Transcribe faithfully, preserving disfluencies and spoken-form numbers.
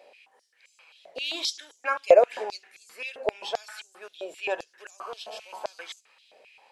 Isto não quer, obviamente, dizer, como já se ouviu dizer por alguns responsáveis